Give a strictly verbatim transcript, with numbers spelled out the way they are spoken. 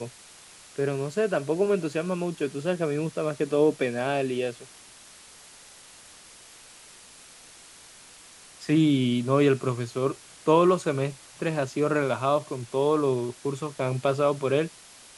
Pero no sé, tampoco me entusiasma mucho. Tú sabes que a mí me gusta más que todo penal y eso. Sí, no, y el profesor todos los semestres ha sido relajado con todos los cursos que han pasado por él